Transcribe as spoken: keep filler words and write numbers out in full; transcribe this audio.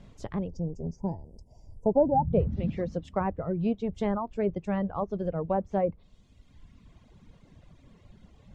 to Anything in Trend. For further updates, make sure to subscribe to our YouTube channel, Trade the Trend. Also visit our website,